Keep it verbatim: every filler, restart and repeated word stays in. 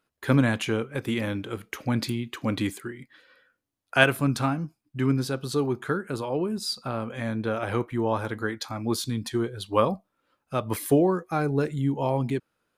coming at you at the end of twenty twenty-three. I had a fun time doing this episode with Kurt, as always, uh, and uh, I hope you all had a great time listening to it as well. Uh, before I let you all get